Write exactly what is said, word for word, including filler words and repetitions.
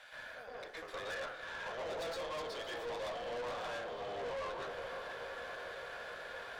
Good for there. What's on Melton before that?